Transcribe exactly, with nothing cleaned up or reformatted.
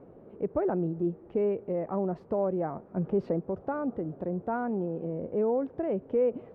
E poi la Midi, che eh, ha una storia anch'essa importante di trenta anni eh, e oltre, e che